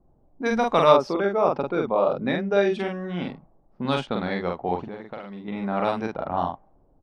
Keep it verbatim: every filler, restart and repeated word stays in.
で、だからそれが例えば年代順にその人の絵がこう左から右に並んでたら、